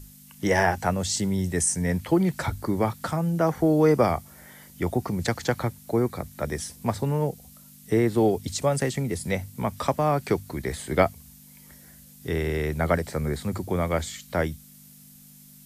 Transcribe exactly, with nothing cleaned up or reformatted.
いやー楽しみですね。とにかくワカンダフォーエバー予告むちゃくちゃかっこよかったです。まあその映像一番最初にですね、まあカバー曲ですが、えー、流れてたのでその曲を流したい